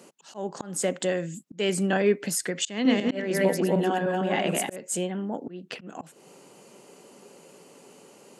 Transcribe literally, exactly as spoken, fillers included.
whole concept of there's no prescription, mm-hmm. and there is what we know and we are experts in and what we can offer.